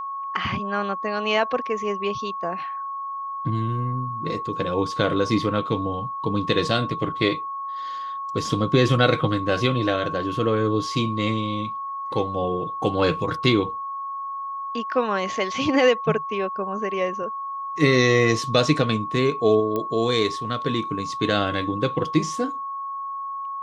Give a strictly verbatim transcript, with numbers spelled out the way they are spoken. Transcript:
Ay, no, no tengo ni idea porque sí es viejita. Mm, eh, tocaría buscarla, sí suena como, como interesante porque pues tú me pides una recomendación y la verdad yo solo veo cine como, como deportivo. ¿Y cómo es el cine deportivo? ¿Cómo sería eso? Es básicamente o, o es una película inspirada en algún deportista